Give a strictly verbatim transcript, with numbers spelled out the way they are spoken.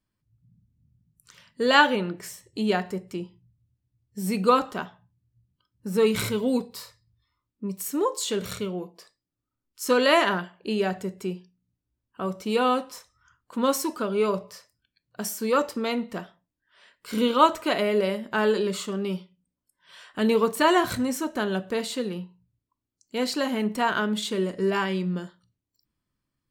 לרינקס, אייתתי. זיגוטה. זוהי חירות. מצמוץ של חירות. צולע, אייתתי. האותיות, כמו סוכריות, עשויות מנטה. קרירות כאלה על לשוני. אני רוצה להכניס אותן לפה שלי. יש להן טעם של ליים.